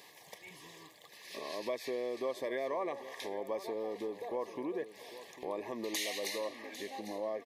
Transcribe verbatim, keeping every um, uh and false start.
بس دا سریع راله او بس د کار شروع ده او الحمدلله بس دا کوم مواد